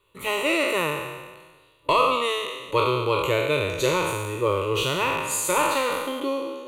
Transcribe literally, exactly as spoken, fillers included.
آبینه با دنبال کردن جهت نگاه روشنک سر چرخوند و